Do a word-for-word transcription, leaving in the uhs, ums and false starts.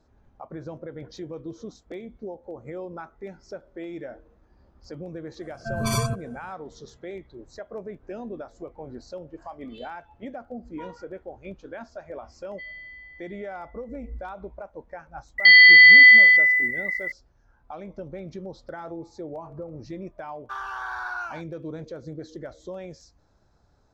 A prisão preventiva do suspeito ocorreu na terça-feira. Segundo a investigação preliminar, o suspeito, se aproveitando da sua condição de familiar e da confiança decorrente dessa relação, teria aproveitado para tocar nas partes íntimas das crianças, além também de mostrar o seu órgão genital. Ainda durante as investigações,